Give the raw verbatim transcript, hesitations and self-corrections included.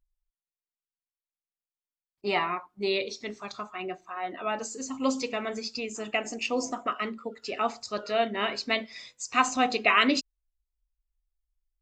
Ja, nee, ich bin voll drauf reingefallen. Aber das ist auch lustig, wenn man sich diese ganzen Shows nochmal anguckt, die Auftritte, ne? Ich meine, es passt heute gar nicht.